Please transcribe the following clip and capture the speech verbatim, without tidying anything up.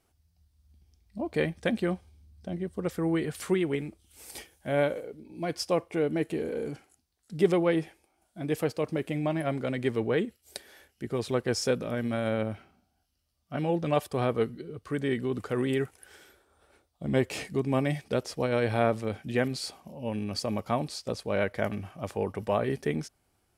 Okay, thank you. Thank you for the free, free win. Uh, might start to make a giveaway, and if I start making money, I'm gonna give away, because like I said, I'm uh, I'm old enough to have a, a pretty good career. I make good money. That's why I have uh, gems on some accounts. That's why I can afford to buy things.